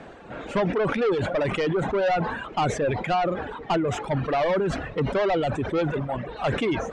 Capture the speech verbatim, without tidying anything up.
son proclives para que ellos puedan acercar a los compradores en todas las latitudes del mundo. Aquí